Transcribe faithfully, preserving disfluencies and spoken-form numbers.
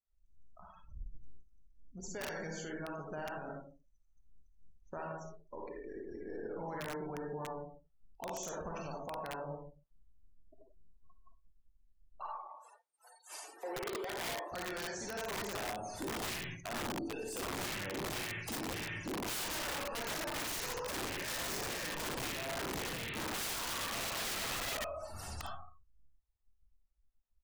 the family history, enough of that. And friends, okay, oh my god, we can wait for him. I'll just start punching the fuck out of him. Are you gonna see that or is that?